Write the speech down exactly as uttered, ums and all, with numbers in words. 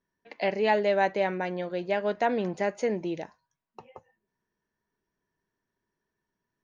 Hauek herrialde batean baino gehiagotan mintzatzen dira.